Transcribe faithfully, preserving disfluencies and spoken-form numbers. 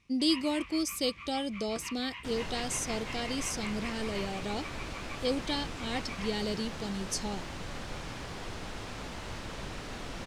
चण्डीगढको sector दसमा एउटा सरकारी सङ्ग्रहालय र एउटा आर्ट ग्यालरी पनि छ।